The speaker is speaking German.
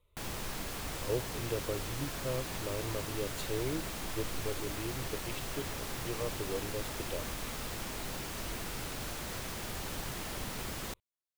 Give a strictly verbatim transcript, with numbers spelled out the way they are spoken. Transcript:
Auch in der Basilika Klein Mariazell wird über ihr Leben berichtet und ihrer besonders gedacht.